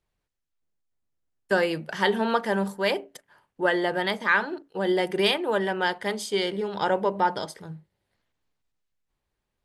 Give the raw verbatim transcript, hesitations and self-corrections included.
طيب هل هما كانوا اخوات ولا بنات عم ولا جيران ولا ما كانش ليهم قرابة ببعض اصلا؟